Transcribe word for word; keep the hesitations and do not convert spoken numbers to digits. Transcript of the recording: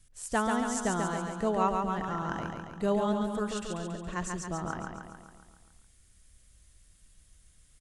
Stein, Stein, go off my eye, go on the first one that passes by.